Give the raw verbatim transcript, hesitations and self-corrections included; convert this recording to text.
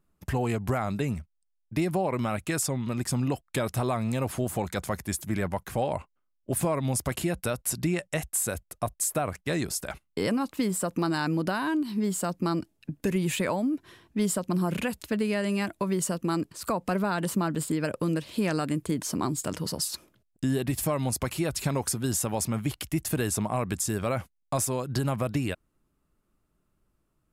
employer branding. Det är varumärke som liksom lockar talanger och får folk att faktiskt vilja vara kvar. Och förmånspaketet, det är ett sätt att stärka just det. Genom att visa att man är modern, visa att man bryr sig om, visa att man har rätt värderingar och visa att man skapar värde som arbetsgivare under hela din tid som anställd hos oss. I ditt förmånspaket kan du också visa vad som är viktigt för dig som arbetsgivare. Alltså dina värderingar.